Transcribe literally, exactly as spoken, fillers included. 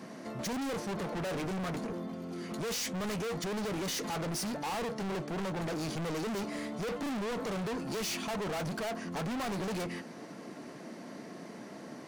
Junior photo ಕೂಡ reveal ಮಾಡಿದ್ರು. ಯಶ್ ಮನೆಗೆ ಜೂನಿಯರ್ ಯಶ್ ಆಗಮಿಸಿ ಆರು ತಿಂಗಳು ಪೂರ್ಣಗೊಂಡ ಈ ಹಿನ್ನೆಲೆಯಲ್ಲಿ ಏಪ್ರಿಲ್ ಮೂವತ್ತರಂದು ಯಶ್ ಹಾಗೂ ರಾಧಿಕಾ ಅಭಿಮಾನಿಗಳಿಗೆ